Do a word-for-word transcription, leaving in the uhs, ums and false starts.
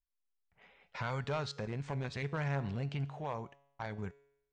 How does that infamous Abraham Lincoln quote, "I would